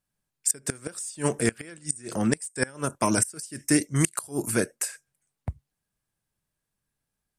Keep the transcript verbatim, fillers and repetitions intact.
Cette version est réalisée en externe par la société Microvet.